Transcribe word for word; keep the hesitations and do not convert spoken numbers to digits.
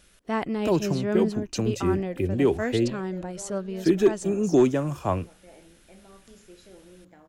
道琼标普终结连六黑。随着英国央行